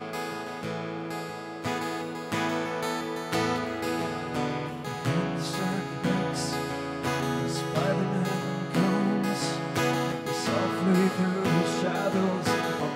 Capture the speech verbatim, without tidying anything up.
Spider-Man comes softly through the shadows.